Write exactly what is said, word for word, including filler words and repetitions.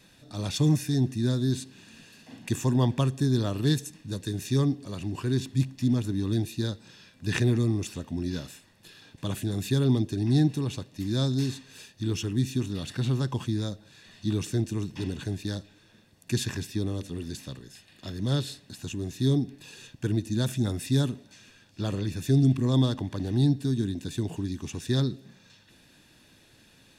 A las once entidades que forman parte de la red de atención a las mujeres víctimas de violencia de género en nuestra comunidad, para financiar el mantenimiento, las actividades y los servicios de las casas de acogida y los centros de emergencia que se gestionan a través de esta red. Además, esta subvención permitirá financiar la realización de un programa de acompañamiento y orientación jurídico-social